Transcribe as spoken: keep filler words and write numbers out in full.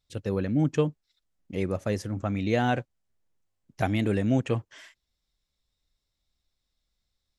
eso te duele mucho, eh, va a fallecer un familiar, también duele mucho.